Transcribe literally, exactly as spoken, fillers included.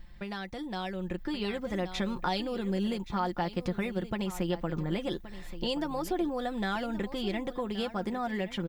தமிழ்நாட்டில் நாளொன்றுக்கு எழுபது லட்சம் ஐநூறு மில்லி பால் பாக்கெட்டுகள் விற்பனை செய்யப்படும் நிலையில் இந்த மோசடி மூலம் நாளொன்றுக்கு இரண்டு கோடியே பதினாறு லட்சம்